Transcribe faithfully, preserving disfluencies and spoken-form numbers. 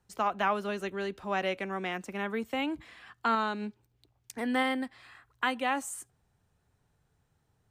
thought that was always like really poetic and romantic and everything. Um, and then I guess